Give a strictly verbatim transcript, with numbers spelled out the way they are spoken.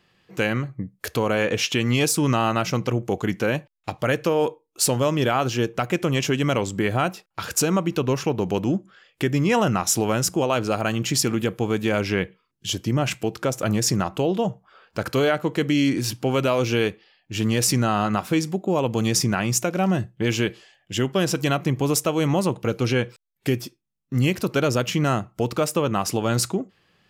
tém, ktoré ešte nie sú na našom trhu pokryté a preto som veľmi rád, že takéto niečo ideme rozbiehať a chcem, aby to došlo do bodu, kedy nielen na Slovensku, ale aj v zahraničí si ľudia povedia, že, že ty máš podcast a nie si na Toldo? Tak to je ako keby povedal, že, že nie si na, na Facebooku alebo nie si na Instagrame. Vieš, že, že úplne sa ti nad tým pozastavuje mozog, pretože keď niekto teraz začína podcastovať na Slovensku,